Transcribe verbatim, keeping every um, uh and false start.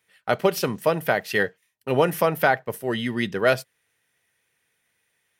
I put some fun facts here. And one fun fact before you read the rest.